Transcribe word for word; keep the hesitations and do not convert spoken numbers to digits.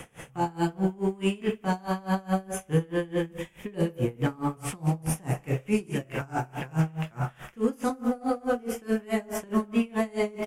Par où il passe, le vieux dans son sac, puis le crac, crac, crac, tout s'envole et se verse, l'on dirait